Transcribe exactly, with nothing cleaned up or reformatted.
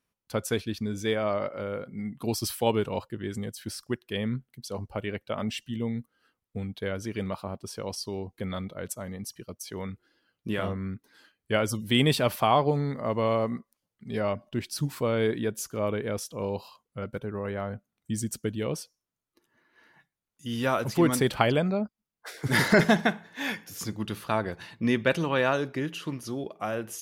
tatsächlich eine sehr, äh, ein großes Vorbild auch gewesen jetzt für Squid Game. Gibt es auch ein paar direkte Anspielungen und der Serienmacher hat es ja auch so genannt als eine Inspiration. Ja, ähm, ja, also wenig Erfahrung, aber ja, durch Zufall jetzt gerade erst auch äh, Battle Royale. Wie sieht's bei dir aus? Ja, als Obwohl, jemand... zählt Highlander? Das ist eine gute Frage. Nee, Battle Royale gilt schon so als